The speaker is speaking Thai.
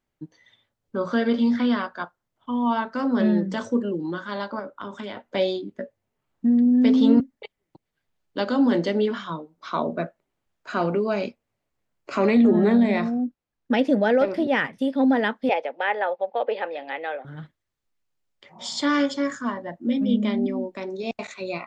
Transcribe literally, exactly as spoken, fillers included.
หนูเคยไปทิ้งขยะกับพ่อก็เหมือนอืมจะขุดหลุมอะค่ะแล้วก็แบบเอาขยะไปแบบอืไปทิ้งมแล้วก็เหมือนจะมีเผาเผาแบบเผาด้วยเผาในหอ๋ลุมนั่นเลยอะอหมายถึงว่ารถขยะแต่ที่เขามารับขยะจากบ้านเราเขาก็เอาไปทำอย่างนั้นเอาเหรอคะใช่ใช่ค่ะแบบไม่อืมีการโยงมการแยกขยะ